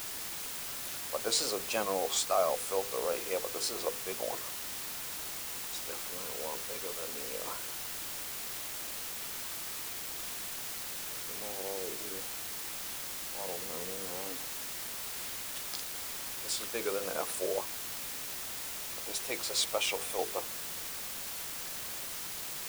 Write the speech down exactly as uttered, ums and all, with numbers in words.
But this is a general style filter right here, but this is a big one. It's definitely a lot bigger than the uh, the model right here. Model ninety-nine. This is bigger than the F four. This takes a special filter.